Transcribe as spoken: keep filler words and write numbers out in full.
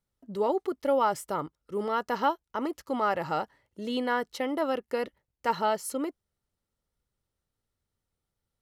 द्वौ पुत्रौ आस्ताम् रुमातः अमितकुमारः लीना चण्डवरकर् तः सुमित्